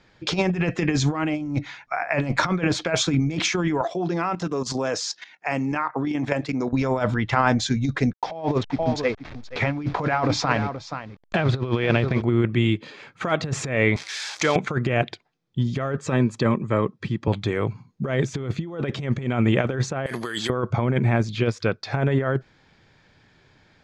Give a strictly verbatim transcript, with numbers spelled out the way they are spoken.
candidate that is running, uh, an incumbent especially, make sure you are holding on to those lists and not reinventing the wheel every time, so you can call those people and say, can we put out a signing? Absolutely. And I think we would be proud to say, don't forget, yard signs don't vote, people do, right? So if you are the campaign on the other side where your opponent has just a ton of yard